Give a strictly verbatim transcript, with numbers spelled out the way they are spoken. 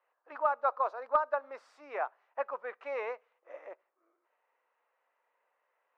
Riguardo a cosa? Riguardo al Messia. Ecco perché... Eh,